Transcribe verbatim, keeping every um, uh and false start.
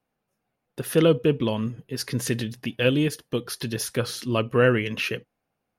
The Philobiblon is considered the earliest books to discuss librarianship.